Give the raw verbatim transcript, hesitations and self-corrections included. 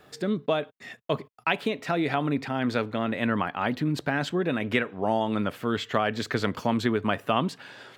system, but okay, I can't tell you how many times I've gone to enter my iTunes password and I get it wrong on the first try just because I'm clumsy with my thumbs.